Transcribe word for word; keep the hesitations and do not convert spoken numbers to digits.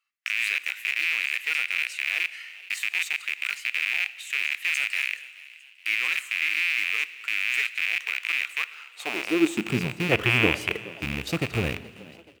plus interférer dans les affaires internationales et se concentrer principalement sur les affaires intérieures. Et dans la foulée, il évoque ouvertement pour la première fois son désir de se présenter à la présidentielle en mille neuf cent quatre-vingt-un.